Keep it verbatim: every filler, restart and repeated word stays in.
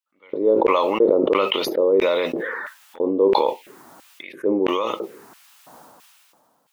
Berriako lagunek antolatu eztabaidaren ondoko izenburua